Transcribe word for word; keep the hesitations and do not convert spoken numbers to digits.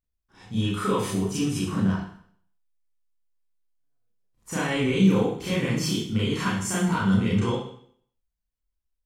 以克服经济困难。在原油、天然气、煤炭三大能源中，